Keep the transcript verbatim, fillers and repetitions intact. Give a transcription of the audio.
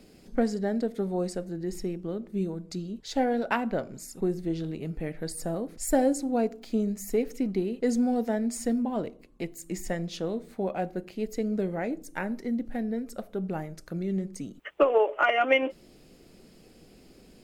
President of the Voice of the Disabled, V O D, Cheryl Adams, who is visually impaired herself, says White Cane Safety Day is more than symbolic. It's essential for advocating the rights and independence of the blind community. So I am in